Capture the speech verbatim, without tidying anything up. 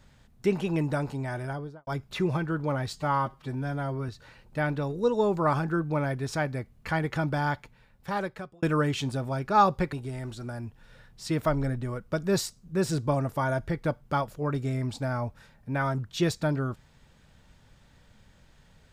dinking and dunking at it. I was at like two hundred when I stopped, and then I was down to a little over one hundred when I decided to kind of come back. I've had a couple iterations of like, oh, I'll pick the games and then see if I'm going to do it. But this this is bona fide. I picked up about forty games now, and now I'm just under